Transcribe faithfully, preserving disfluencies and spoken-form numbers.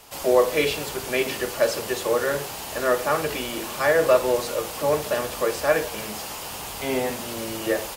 for patients with major depressive disorder, and there are found to be higher levels of pro-inflammatory cytokines in the